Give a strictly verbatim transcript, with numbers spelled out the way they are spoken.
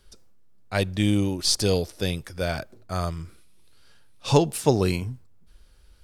I do still think that um, hopefully